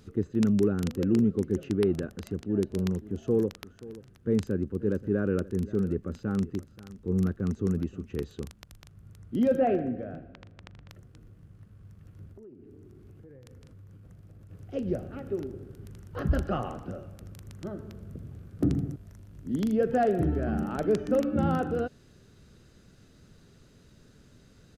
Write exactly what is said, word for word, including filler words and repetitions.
L'orchestrino ambulante, l'unico che ci veda, sia pure con un occhio solo, pensa di poter attirare l'attenzione dei passanti con una canzone di successo. Io tenga! E già, tu, attaccata! Io tenga, che sono nata!